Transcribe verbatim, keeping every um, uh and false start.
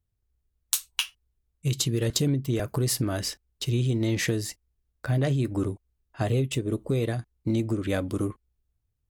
Ekibira ky'emiti ya Krismasi kiri haihi n'enshozi kandi ahaiguru hariho ebicu birikwera n'eiguru rya bururu.